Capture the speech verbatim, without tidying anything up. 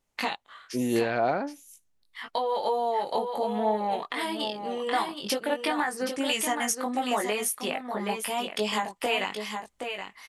Ca- ca- Ya. O, o, O, o o, o como, ay, como, no, ay, yo creo que no, más lo yo creo que utilizan es más lo como utilizan es como molestia, como que, ay, molestia, qué como que, ay, jartera. qué jartera.